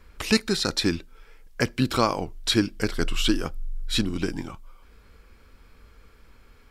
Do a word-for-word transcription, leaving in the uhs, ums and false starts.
pligte sig til at bidrage til at reducere sine udledninger.